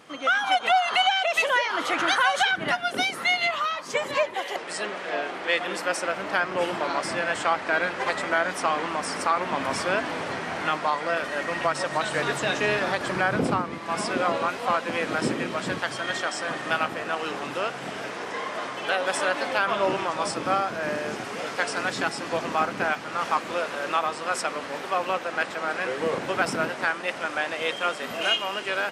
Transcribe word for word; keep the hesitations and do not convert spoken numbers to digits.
Bizim verdiğimiz vəsailətin təmin olunmaması, yəni şahidlərin, həkimlərin çağırılması, çağırılmaması ilə bağlı bu mübahisə baş verdi. Çünki həkimlərin çağırılması və onların ifadə verməsi birbaşa təqsirlənən şəxsin mənafeyinə uyğundur. Və vəsailətin təmin olunmaması da təqsirlənən şəxsin qohumları tərəfindən haqlı narazılığa səbəb oldu və onlar da məhkəmənin bu vəsailəti təmin etməməyinə etiraz etdilər və ona görə